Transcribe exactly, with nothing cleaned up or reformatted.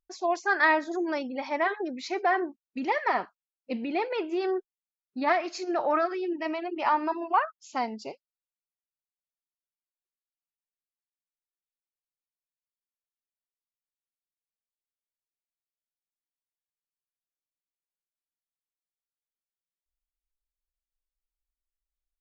sorsan Erzurum'la ilgili herhangi bir şey ben bilemem. E, bilemediğim yer içinde oralıyım demenin bir anlamı var mı sence?